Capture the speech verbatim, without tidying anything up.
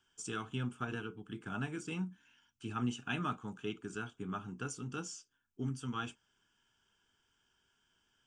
Das ist ja auch hier im Fall der Republikaner gesehen. Die haben nicht einmal konkret gesagt, wir machen das und das, um zum Beispiel